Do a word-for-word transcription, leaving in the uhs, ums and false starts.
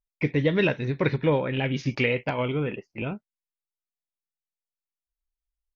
que te llame la atención, por ejemplo, en la bicicleta o algo del estilo.